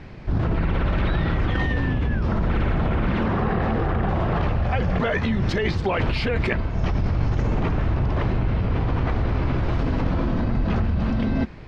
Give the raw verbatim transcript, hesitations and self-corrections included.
I bet you taste like chicken.